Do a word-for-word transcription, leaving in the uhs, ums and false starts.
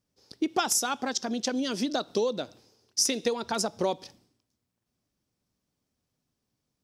e passar praticamente a minha vida toda sem ter uma casa própria.